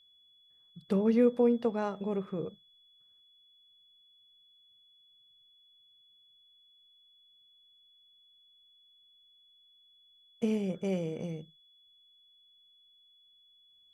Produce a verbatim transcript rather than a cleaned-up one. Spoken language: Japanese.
どういうポイントがゴルフ？ええ、ええ、ええ。